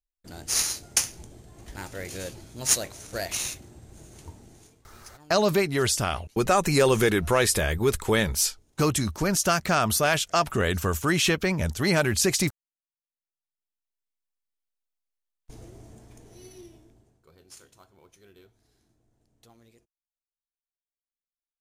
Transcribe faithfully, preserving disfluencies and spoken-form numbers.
Nice. Not very good. Almost like fresh. Elevate your style without the elevated price tag with Quince. Go to quince.com slash upgrade for free shipping and three sixty. Go ahead and start talking about what you're going to do. Don't want me to get...